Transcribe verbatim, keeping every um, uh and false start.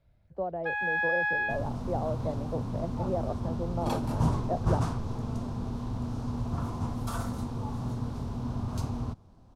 tuoda niin kuin esille ja, ja oikein niin kuin ehkä hieroa sen sun naamaan. Ja, ja